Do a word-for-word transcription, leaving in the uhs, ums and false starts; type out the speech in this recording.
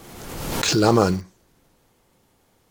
Klammern.